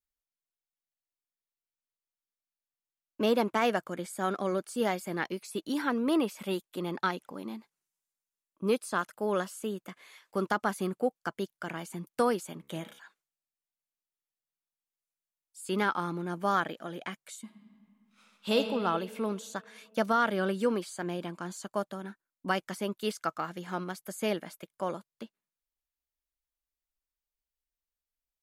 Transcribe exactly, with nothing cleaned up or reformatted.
Meidän päiväkodissa on ollut sijaisena yksi ihan menisriikkinen aikuinen. Nyt saat kuulla siitä, kun tapasin Kukka-Pikkaraisen toisen kerran. Sinä aamuna Vaari oli äksy. Heikulla oli flunssa ja Vaari oli jumissa meidän kanssa kotona, vaikka sen kiskakahvihammasta selvästi kolotti.